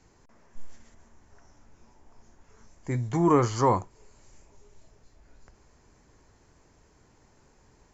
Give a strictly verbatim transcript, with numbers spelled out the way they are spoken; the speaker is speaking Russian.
ты дура жо